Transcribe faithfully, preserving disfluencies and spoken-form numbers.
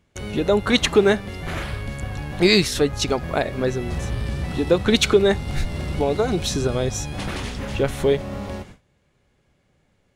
Podia dar um crítico, né? Isso, vai de campo. É, mais ou menos. Podia dar um crítico, né? Bom, agora não precisa mais. Já foi.